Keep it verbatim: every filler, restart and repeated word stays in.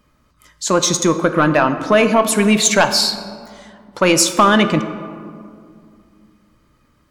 So let's just do a quick rundown. Play helps relieve stress. Play is fun and can